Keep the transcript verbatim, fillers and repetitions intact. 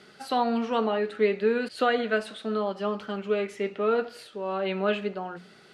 Soit on joue à Mario tous les deux, soit il va sur son ordi en train de jouer avec ses potes, soit et moi je vais dans le